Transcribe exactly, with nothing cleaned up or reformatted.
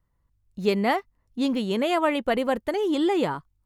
என்ன, இங்கு இணையவழி பரிவர்த்தனை இல்லையா?